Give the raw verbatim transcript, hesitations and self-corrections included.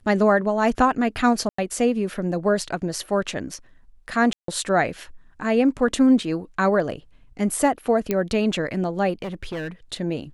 My lord, while I thought my counsel might save you from the worst of misfortunes, conjugal strife, I importuned you hourly, and set forth your danger in the light it appeared to me.